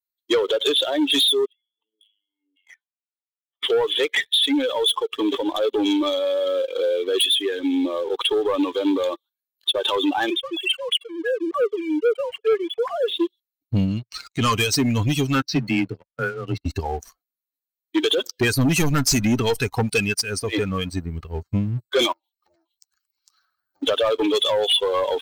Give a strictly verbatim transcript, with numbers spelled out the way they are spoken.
Jo, das ist eigentlich so die Vorweg-Single-Auskopplung vom Album, äh, welches wir im äh, Oktober, November zweitausendeinundzwanzig rausbringen werden. Album wird auch irgendwo heißen. Mhm. Genau, der ist eben noch nicht auf einer C D äh, richtig drauf. Wie bitte? Der ist noch nicht auf einer C D drauf, der kommt dann jetzt erst auf nee. der neuen C D mit drauf. Mhm. Genau. Das Album wird auch äh, auf